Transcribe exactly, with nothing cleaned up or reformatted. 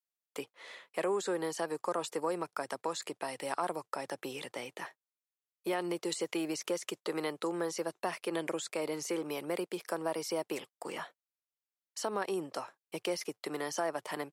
ja ruusuinen sävy korosti voimakkaita poskipäitä ja arvokkaita piirteitä. Jännitys ja tiivis keskittyminen tummensivat pähkinänruskeiden silmien meripihkan värisiä pilkkuja. Sama into ja keskittyminen saivat hänen